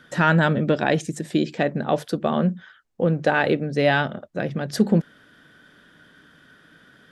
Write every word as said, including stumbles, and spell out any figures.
getan haben im Bereich, diese Fähigkeiten aufzubauen und da eben sehr, sage ich mal, Zukunft